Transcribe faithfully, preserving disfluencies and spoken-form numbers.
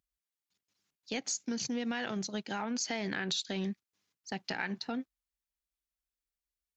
Jetzt müssen wir mal unsere grauen Zellen anstrengen, sagte Anton.